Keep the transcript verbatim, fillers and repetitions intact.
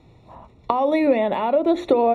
Ollie ran out of the store